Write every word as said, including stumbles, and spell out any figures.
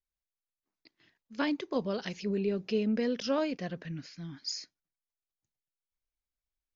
Faint o bobl aeth i wylio gêm bêl-droed ar y penwythnos?